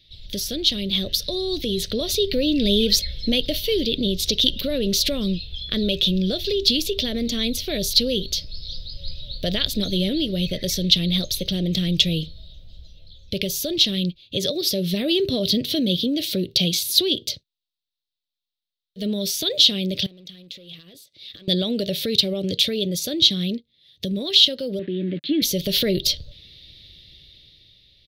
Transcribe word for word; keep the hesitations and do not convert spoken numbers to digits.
The sunshine helps all these glossy green leaves make the food it needs to keep growing strong and making lovely juicy clementines for us to eat. But that's not the only way that the sunshine helps the clementine tree. Because sunshine is also very important for making the fruit taste sweet. The more sunshine the clementine tree has, and the longer the fruit are on the tree in the sunshine, the more sugar will be in the juice of the fruit.